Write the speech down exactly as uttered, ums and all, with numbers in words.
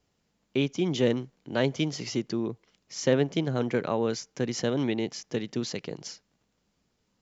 eighteen Jan nineteen sixty two, seventeen hundred hours thirty seven minutes thirty two seconds